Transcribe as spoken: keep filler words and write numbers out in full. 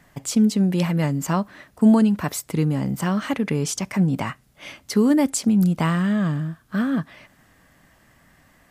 아침 준비하면서 굿모닝 팝스 들으면서 하루를 시작합니다. 좋은 아침입니다. 아,